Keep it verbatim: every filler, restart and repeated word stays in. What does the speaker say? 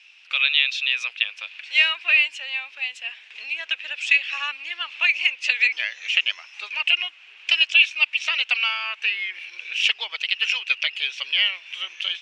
szkole, nie wiem, czy nie jest zamknięte. Nie mam pojęcia, nie mam pojęcia. Ja dopiero przyjechałam, nie mam pojęcia. Nie, jeszcze nie ma. To znaczy, no, tyle co jest napisane tam na tej szczegółowe, takie te żółte, takie są, nie? Co jest